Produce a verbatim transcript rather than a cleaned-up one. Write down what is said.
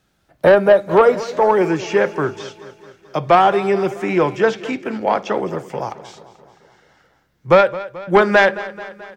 And that great story of the shepherds abiding in the field, just keeping watch over their flocks. But when that